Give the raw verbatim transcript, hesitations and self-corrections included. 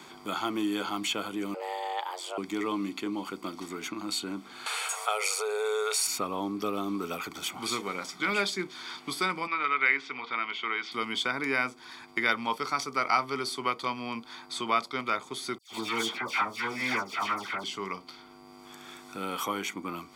و همه همشهریان گرامی که ما خدمتگزارشون هستیم عرض سلام دارم به در خدمت شما. بزرگوار هستید. جناب داشتید دوستان با عنوان رئیس محترم شورای اسلامی شهر یزد اگر موافق هستید در اول صحبتامون صحبت کنیم در خصوص گزارش اولی از عملکرد شورا. خواهش میکنم.